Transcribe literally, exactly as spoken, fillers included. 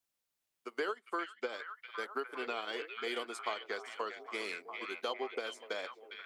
The very first bet that Griffin and I made on this podcast as far as a game, we did a double best bet